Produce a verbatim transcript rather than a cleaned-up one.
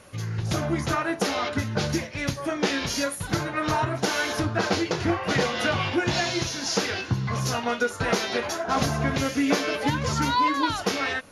So we started talking, getting familiar, spending a lot of time so that we could build a relationship. For some understanding, I was gonna be in the future, we was planned.